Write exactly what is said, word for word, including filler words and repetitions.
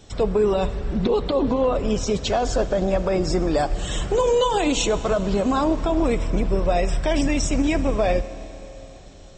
Что было до того и сейчас, это небо и земля. Ну, много еще проблем, а у кого их не бывает? В каждой семье бывает.